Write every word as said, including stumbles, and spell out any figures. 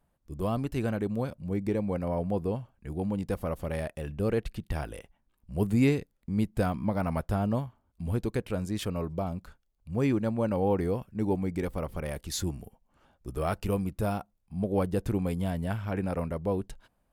Thutha wa mita igana rĩmwe mũingĩre mwena wa ũmotho nĩguo mũnyite barabara ya Eldoret Kitale. Mũthiĩ mita magana matano mũhĩtũke Transitional Bank, mwĩyune mwena wa ũrĩo nĩguo mũingĩre barabara ya Kisumu. Thutha wa kilomita mũgwanja turuma inyanya harĩ na roundabout,